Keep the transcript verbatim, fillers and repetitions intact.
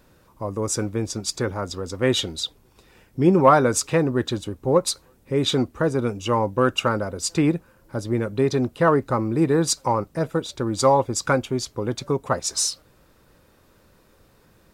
although Saint Vincent still has reservations. Meanwhile, as Ken Richards reports, Haitian President Jean-Bertrand Aristide has been updating CARICOM leaders on efforts to resolve his country's political crisis.